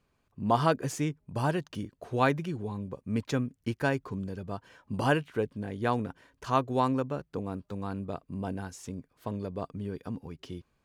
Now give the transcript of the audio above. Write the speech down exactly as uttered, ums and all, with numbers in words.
ꯃꯍꯥꯛ ꯑꯁꯤ ꯚꯥꯔꯠꯀꯤ ꯈ꯭ꯋꯥꯏꯗꯒꯤ ꯋꯥꯡꯕ ꯃꯤꯆꯝ ꯏꯀꯥꯏ ꯈꯨꯝꯅꯔꯕ ꯚꯥꯔꯠ ꯔꯠꯅꯥ ꯌꯥꯎꯅ ꯊꯥꯛ ꯋꯥꯡꯂꯕ ꯇꯣꯉꯥꯟ ꯇꯣꯉꯥꯟꯕ ꯃꯅꯥꯁꯤꯡ ꯐꯪꯂꯕ ꯃꯤꯑꯣꯏ ꯑꯃ ꯑꯣꯏꯈꯤ꯫